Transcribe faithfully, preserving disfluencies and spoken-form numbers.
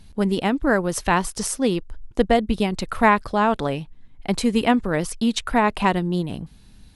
When the emperor was fast asleep, the bed began to crack loudly, and to the empress each crack had a meaning.